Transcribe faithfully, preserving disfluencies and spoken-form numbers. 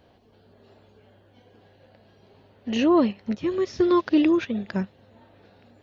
джой где мой сынок илюшенька